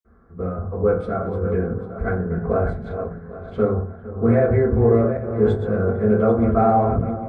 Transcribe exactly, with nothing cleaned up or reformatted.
Uh, a website where we're doing training and classes. So we have here pulled up just uh, an Adobe file